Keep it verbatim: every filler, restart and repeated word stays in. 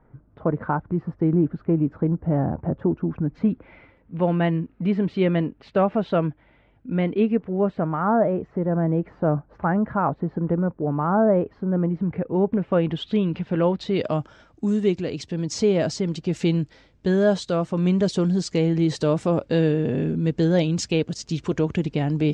trådt i kraft lige så stille i forskellige trin per, per to tusind og ti, hvor man ligesom siger, at man stoffer, som man ikke bruger så meget af, sætter man ikke så strenge krav til, som dem man bruger meget af, så at man ligesom kan åbne for, at industrien kan få lov til at udvikle og eksperimentere og se, om de kan finde bedre stoffer, mindre sundhedsskadelige stoffer øh, med bedre egenskaber til de produkter, de gerne vil,